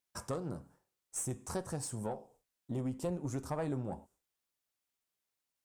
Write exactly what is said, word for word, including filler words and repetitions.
cartonne, c'est très très souvent les week-ends où je travaille le moins.